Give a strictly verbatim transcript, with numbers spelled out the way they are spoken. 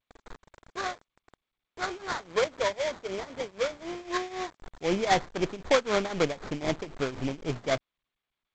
Well, you're not with the whole semantic version rule? Well, yes, but it's important to remember that semantic versioning is just